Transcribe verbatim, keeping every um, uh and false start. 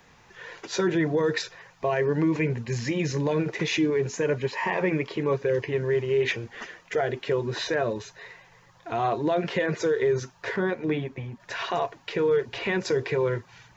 Surgery works by removing the diseased lung tissue instead of just having the chemotherapy and radiation try to kill the cells. Uh, lung cancer is currently the top killer, cancer killer